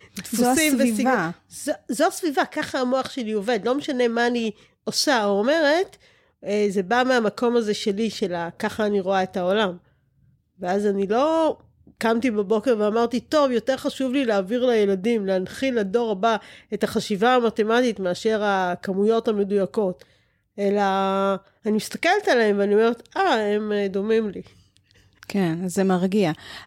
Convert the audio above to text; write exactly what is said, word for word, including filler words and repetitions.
דפוסים וסיגה. זו, זו הסביבה, ככה המוח שלי עובד, לא משנה מה אני עושה או אומרת, זה בא מהמקום הזה שלי, של ככה אני רואה את העולם. ואז אני לא קמתי בבוקר ואמרתי, טוב, יותר חשוב לי להעביר לילדים, להנחיל לדור הבא את החשיבה המתמטית, מאשר הכמויות המדויקות. אלא אני מסתכלת עליהם ואני אומרת, אה, הם דומים לי. כן, זה מרגיע.